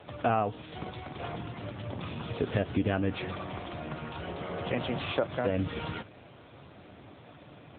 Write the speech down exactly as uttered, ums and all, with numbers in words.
Ow. Took pesky damage. Changing shotgun. Same.